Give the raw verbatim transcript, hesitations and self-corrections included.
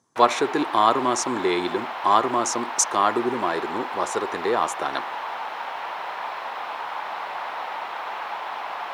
വർഷത്തിൽ ആറുമാസം ലേയിലും ആറുമാസം സ്കാർഡുവിലുമായിരുന്നു വസറത്തിൻ്റെ ആസ്ഥാനം.